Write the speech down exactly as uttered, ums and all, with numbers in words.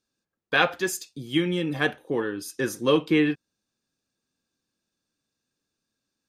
Baptist Union headquarters is located